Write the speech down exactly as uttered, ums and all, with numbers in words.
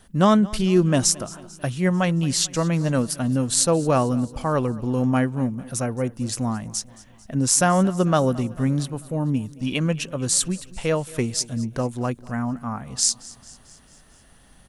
Non più mesta. I hear my niece strumming the notes I know so well in the parlor below my room as I write these lines, and the sound of the melody brings before me the image of a sweet pale face and dove-like brown eyes.